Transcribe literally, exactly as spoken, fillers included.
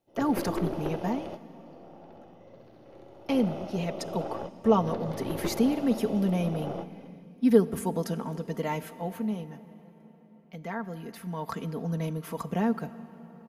Daar hoeft toch niet meer bij? En je hebt ook plannen om te investeren met je onderneming. Je wilt bijvoorbeeld een ander bedrijf overnemen. En daar wil je het vermogen in de onderneming voor gebruiken.